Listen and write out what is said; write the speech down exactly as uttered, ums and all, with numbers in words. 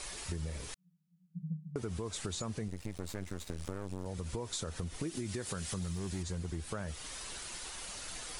be made. The books for something to keep us interested, but overall the books are completely different from the movies, and to be frank,